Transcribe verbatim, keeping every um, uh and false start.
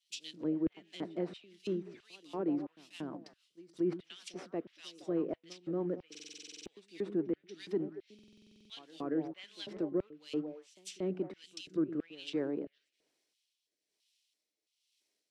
Recently, we had S U V three bodies found. Police suspect play at this moment appears to have been driven waters left the roadway, sank into a deeper drainage area.